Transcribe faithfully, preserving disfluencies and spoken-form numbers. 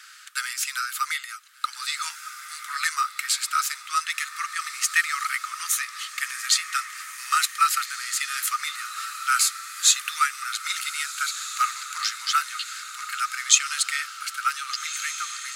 de Medicina de Familia. Como digo, un problema que se está acentuando y que el propio Ministerio reconoce que necesitan más plazas de Medicina de Familia. Las sitúa en unas mil quinientas para los próximos años, porque la previsión es que hasta el año dos mil treinta o dos mil